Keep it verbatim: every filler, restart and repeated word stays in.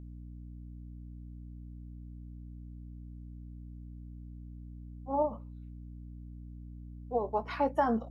哦，我我太赞同。